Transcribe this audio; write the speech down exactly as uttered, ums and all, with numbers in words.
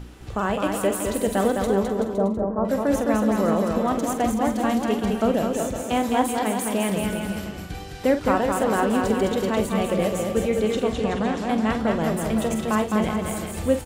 Ply exists to develop tools for film photographers around the world who want to spend more time taking photos and less time scanning. Their products allow you to digitize negatives with your digital camera and macro lens in just five minutes. With